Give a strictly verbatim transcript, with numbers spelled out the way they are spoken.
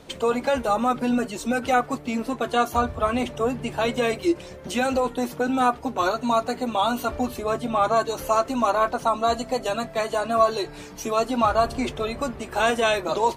Historical drama film है जिसमें कि आपको तीन सौ पचास साल पुरानी स्टोरी दिखाई जाएगी। जी हाँ दोस्तों, इस फिल्म में आपको भारत माता के महान सपूत शिवाजी महाराज और साथ ही मराठा साम्राज्य के जनक कहे जाने वाले शिवाजी महाराज की स्टोरी को दिखाया जाएगा।